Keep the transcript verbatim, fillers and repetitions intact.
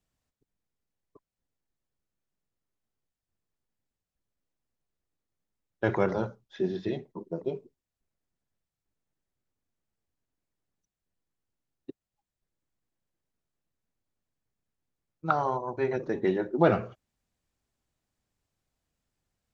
¿De acuerdo? Sí, sí, sí, comprendo. No, fíjate que yo, bueno,